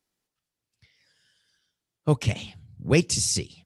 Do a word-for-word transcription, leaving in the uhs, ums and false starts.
Okay, wait to see.